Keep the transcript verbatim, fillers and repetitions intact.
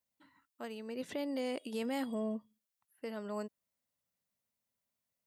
और ये मेरी फ्रेंड है, ये मैं हूँ। फिर हम लोगों ने